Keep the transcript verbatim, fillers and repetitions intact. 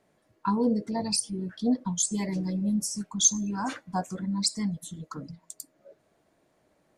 Hauen deklarazioekin auziaren gainontzeko saioak datorren astean itzuliko dira.